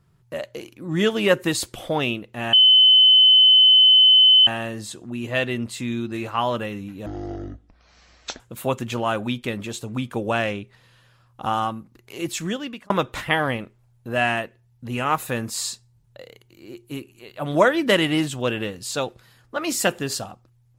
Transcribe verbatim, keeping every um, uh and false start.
really at this point, as, as we head into the holiday, uh, the fourth of July weekend, just a week away, um, it's really become apparent that the offense, it, it, I'm worried that it is what it is. So let me set this up.